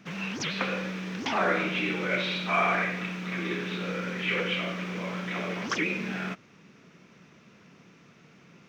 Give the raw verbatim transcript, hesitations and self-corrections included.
R E G O S I, who is a shortstop for the California Green.